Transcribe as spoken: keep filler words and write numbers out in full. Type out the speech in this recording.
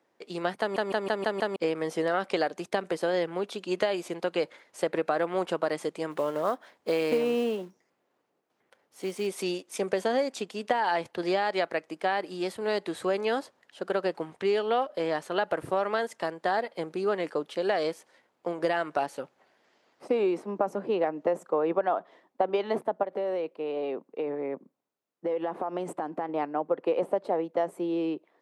Y más también, también, también, también eh, mencionabas que la artista empezó desde muy chiquita y siento que se preparó mucho para ese tiempo, ¿no? Eh, sí. Sí, sí, sí. Si empezás desde chiquita a estudiar y a practicar y es uno de tus sueños, yo creo que cumplirlo, eh, hacer la performance, cantar en vivo en el Coachella es un gran paso. Sí, es un paso gigantesco. Y bueno, también esta parte de que eh, de la fama instantánea, ¿no? Porque esta chavita sí